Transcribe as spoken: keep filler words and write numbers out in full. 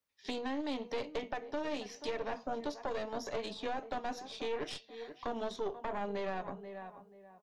Finalmente, el pacto de izquierda Juntos Podemos eligió a Thomas Hirsch como su abanderado.